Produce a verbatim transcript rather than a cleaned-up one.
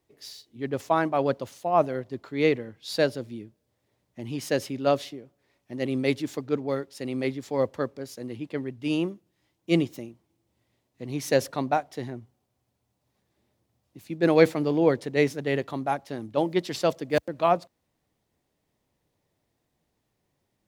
You're defined by what the Father, the Creator, says of you. And He says He loves you, and that He made you for good works, and He made you for a purpose, and that He can redeem anything. And He says, come back to Him. If you've been away from the Lord, today's the day to come back to Him. Don't get yourself together. God's